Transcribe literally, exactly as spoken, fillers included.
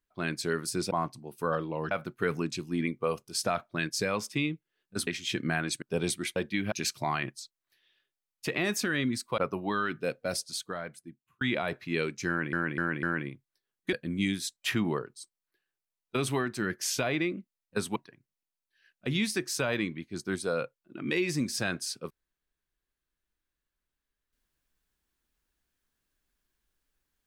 Plan Services, responsible for our Lord. I have the privilege of leading both the stock plan sales team as relationship management. That is, I do have just clients. To answer Amy's question about the word that best describes the pre-I P O journey, journey, journey, journey, and use two words. Those words are exciting as well. I used exciting because there's a, an amazing sense of